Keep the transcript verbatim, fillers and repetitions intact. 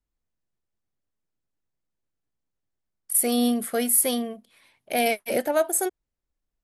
Sim, foi sim. É, eu tava passando